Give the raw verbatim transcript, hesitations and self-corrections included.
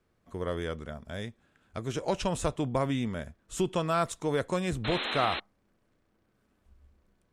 ako vraví Adrian, hej? Akože o čom sa tu bavíme? Sú to náckovia, koniec bodka.